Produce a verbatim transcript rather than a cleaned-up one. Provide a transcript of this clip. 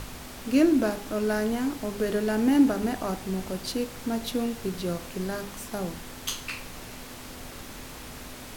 Gilbert Olanya obedo la memba me ot moko chik machung' pi jo kilak South.